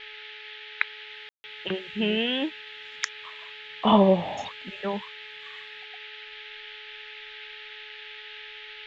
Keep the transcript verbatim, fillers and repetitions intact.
Mm-hmm. Oh, you know,